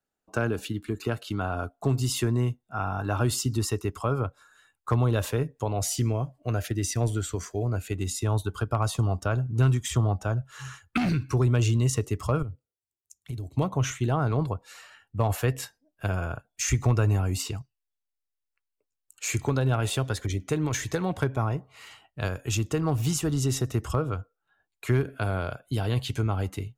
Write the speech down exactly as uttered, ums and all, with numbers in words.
Philippe Leclerc qui m'a conditionné à la réussite de cette épreuve. Comment il a fait? Pendant six mois, on a fait des séances de sophro, on a fait des séances de préparation mentale, d'induction mentale pour imaginer cette épreuve. Et donc moi, quand je suis là à Londres, ben en fait, euh, je suis condamné à réussir. Je suis condamné à réussir parce que j'ai tellement, je suis tellement préparé, euh, j'ai tellement visualisé cette épreuve que euh, y a rien qui peut m'arrêter.